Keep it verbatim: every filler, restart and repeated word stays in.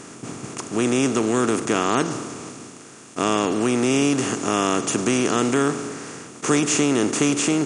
We need the Word of God. Uh, we need uh, to be under preaching and teaching